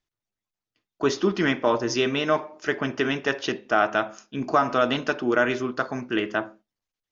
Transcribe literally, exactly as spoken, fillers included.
Quest'ultima ipotesi è meno frequentemente accettata, in quanto la dentatura risulta completa.